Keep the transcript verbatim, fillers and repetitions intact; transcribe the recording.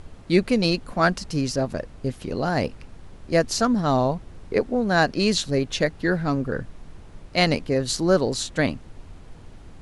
You can eat quantities of it if you like, yet somehow it will not easily check your hunger, and it gives little strength.